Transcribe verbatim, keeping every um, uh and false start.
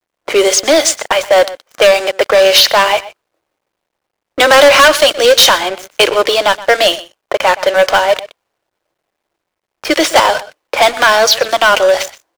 "Through this mist," I said, staring at the grayish sky. "No matter how faintly it shines, it will be enough for me," the captain replied. To the south, ten miles from the Nautilus,